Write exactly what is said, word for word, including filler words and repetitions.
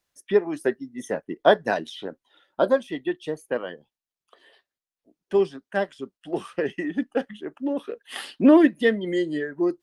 первой статьи десятой. А дальше? А дальше идет часть вторая. Тоже так же плохо, или так же плохо. Но, тем не менее, вот